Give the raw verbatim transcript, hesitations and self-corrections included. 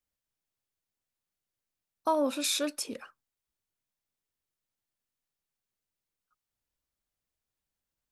哦，是尸体啊。